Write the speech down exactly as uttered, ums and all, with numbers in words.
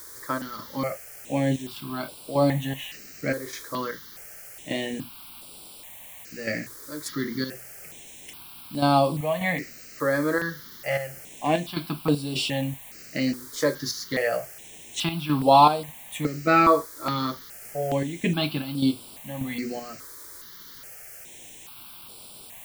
kind of or orangish, red, orangish, reddish color, and there, looks pretty good. Now go on your parameter and uncheck the position and check the scale. Change your Y to about uh, four. You can make it any number you want.